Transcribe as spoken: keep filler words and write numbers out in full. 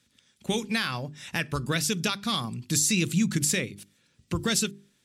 Quote now at Progressive dot com to see if you could save. Progressive